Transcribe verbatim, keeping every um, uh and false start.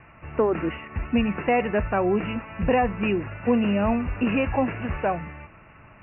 Todos. Ministério da Saúde, Brasil, União e Reconstrução.